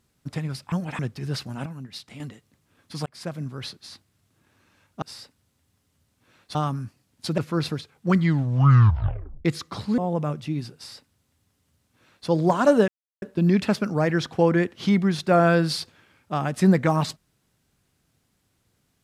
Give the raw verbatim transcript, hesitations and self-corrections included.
And Tanya goes, I don't know how to do this one. I don't understand it. So it's like seven verses. Um, so the first verse, when you read, it's clear all about Jesus. So a lot of the, the New Testament writers quote it. Hebrews does. Uh, it's in the gospel.